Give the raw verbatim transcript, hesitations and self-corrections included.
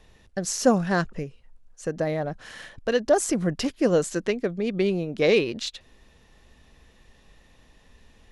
I'm so happy, said Diana, but it does seem ridiculous to think of me being engaged.